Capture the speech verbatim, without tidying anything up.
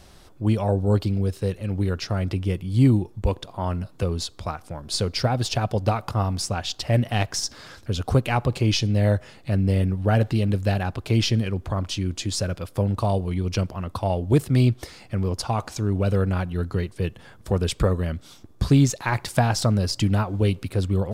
we are working with it and we are trying to get you booked on those platforms. So travis chappell dot com slash ten X. There's a quick application there. And then right at the end of that application, it'll prompt you to set up a phone call where you'll jump on a call with me and we'll talk through whether or not you're a great fit for this program. Please act fast on this. Do not wait, because we were